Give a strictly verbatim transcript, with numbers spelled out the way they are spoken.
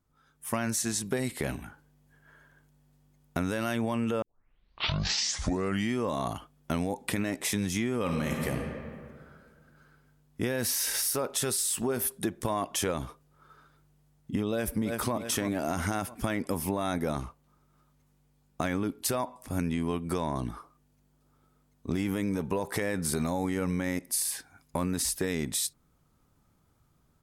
Francis Bacon. And then I wonder where you are and what connections you are making. Yes, such a swift departure. You left me left clutching me at a half pint of lager. I looked up and you were gone, leaving the blockheads and all your mates on the stage.